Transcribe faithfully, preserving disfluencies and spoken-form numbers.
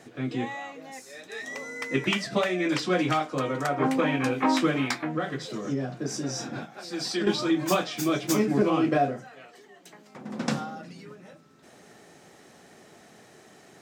Thank you. It beats playing in a sweaty hot club. I'd rather play in a sweaty record store. Yeah, this is... This is seriously much, much, much more fun. Better.